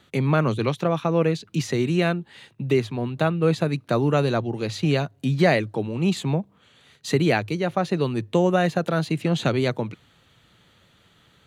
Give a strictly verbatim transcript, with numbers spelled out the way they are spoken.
en manos de los trabajadores y se irían desmontando esa dictadura de la burguesía, y ya el comunismo sería aquella fase donde toda esa transición se había completado.